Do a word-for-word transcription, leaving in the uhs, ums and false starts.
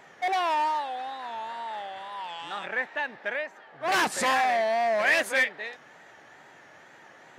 Nos restan tres. ¡Golazo! Ese.